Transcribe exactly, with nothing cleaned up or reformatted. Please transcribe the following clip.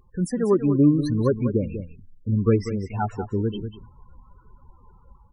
Consider what you lose and what you gain in embracing the Catholic religion.